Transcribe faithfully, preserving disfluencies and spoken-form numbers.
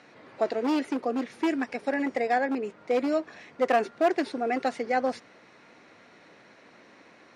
cuatro mil, cinco mil firmas que fueron entregadas al Ministerio de Transporte en su momento hace ya dos